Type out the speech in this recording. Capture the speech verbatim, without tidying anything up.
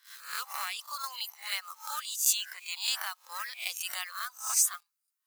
Le poids économique ou même politique des mégapoles est également croissant.